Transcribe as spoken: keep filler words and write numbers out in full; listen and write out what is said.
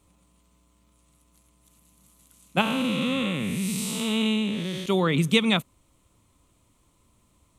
That story, he's giving a